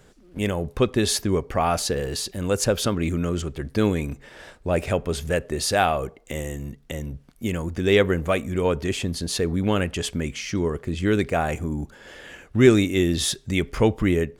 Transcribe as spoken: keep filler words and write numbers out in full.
you know, put this through a process, and let's have somebody who knows what they're doing, like, help us vet this out. And, and, you know, do they ever invite you to auditions and say, we want to just make sure, because you're the guy who really is the appropriate